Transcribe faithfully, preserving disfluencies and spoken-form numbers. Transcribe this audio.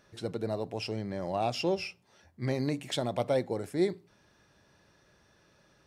εξήντα πέντε να δω πόσο είναι ο άσος. Με νίκη ξαναπατάει η κορυφή.